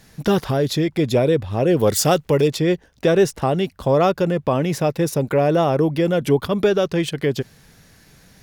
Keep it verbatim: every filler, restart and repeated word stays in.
ચિંતા થાય છે કે જ્યારે ભારે વરસાદ પડે છે ત્યારે સ્થાનિક ખોરાક અને પાણી સાથે સંકળાયેલા આરોગ્યના જોખમ પેદા થઈ શકે છે.